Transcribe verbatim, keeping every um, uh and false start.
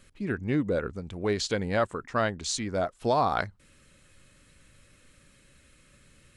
Peter knew better than to waste any effort trying to see that fly.